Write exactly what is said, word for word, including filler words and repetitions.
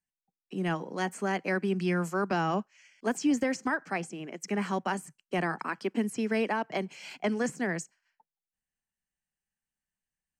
you know, let's let Airbnb or Vrbo, let's use their smart pricing. It's going to help us get our occupancy rate up. And, and listeners,